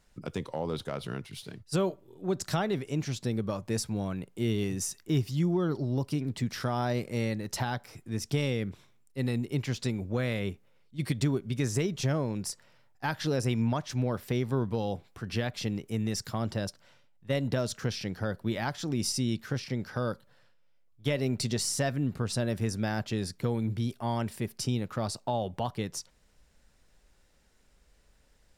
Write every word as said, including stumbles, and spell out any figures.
I think all those guys are interesting. So what's kind of interesting about this one is if you were looking to try and attack this game in an interesting way, you could do it because Zay Jones actually has a much more favorable projection in this contest than does Christian Kirk. We actually see Christian Kirk getting to just seven percent of his matches going beyond fifteen across all buckets.